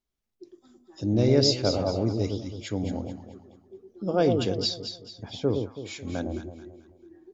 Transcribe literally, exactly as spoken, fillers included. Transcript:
Tenna-as keṛheɣ widak yettcummun, dɣa yeǧǧa-tt, meḥsub ccemma-nni.